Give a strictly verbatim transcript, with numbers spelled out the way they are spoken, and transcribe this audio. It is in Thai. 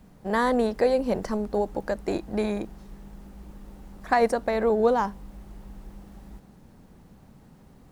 หน้านี้ก็ยังเห็นทำตัวปกติดีใครจะไปรู้ล่ะ